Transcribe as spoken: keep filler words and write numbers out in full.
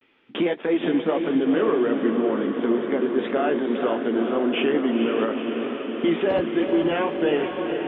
He can't face himself in the mirror every morning, so he's got to disguise himself in his own shaving mirror. He says that we now face